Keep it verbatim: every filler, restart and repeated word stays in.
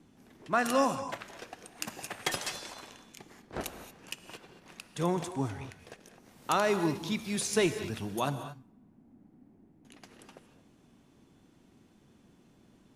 My lord! Don't worry. I will keep you safe, little one.